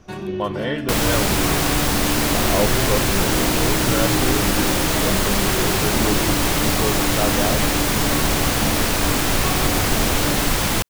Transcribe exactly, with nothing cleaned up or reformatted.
uma merda, né? Algo né?